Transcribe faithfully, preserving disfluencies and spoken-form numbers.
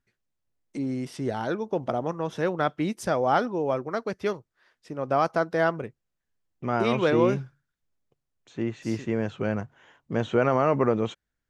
Y si algo, compramos, no sé, una pizza o algo o alguna cuestión, si nos da bastante hambre. Y Mano, luego, sí, sí, sí, sí, sí, me suena. Me suena, mano, pero entonces